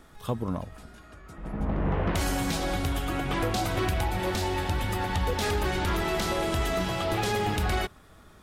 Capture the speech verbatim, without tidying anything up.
تخبرونا أول.